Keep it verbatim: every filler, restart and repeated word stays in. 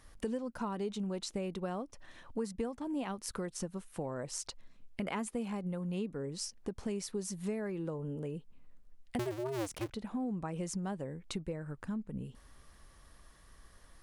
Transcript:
The little cottage in which they dwelt was built on the outskirts of a forest, and as they had no neighbors, the place was very lonely, and the boy was kept at home by his mother to bear her company.